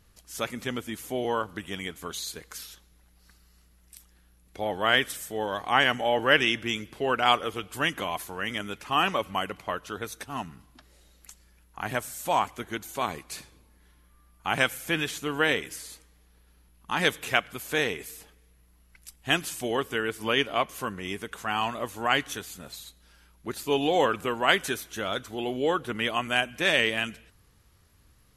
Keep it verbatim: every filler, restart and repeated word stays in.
Second Timothy four, beginning at verse six. Paul writes, "For I am already being poured out as a drink offering, and the time of my departure has come. I have fought the good fight. I have finished the race. I have kept the faith. Henceforth there is laid up for me the crown of righteousness, which the Lord, the righteous judge, will award to me on that day, and